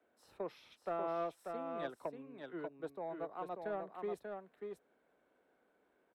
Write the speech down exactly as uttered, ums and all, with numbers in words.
första, första singel kom, kom ut bestående av Anna Törnqvist,